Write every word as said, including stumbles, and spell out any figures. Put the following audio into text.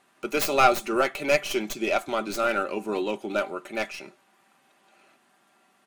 but this allows direct connection to the F M O D designer over a local network connection.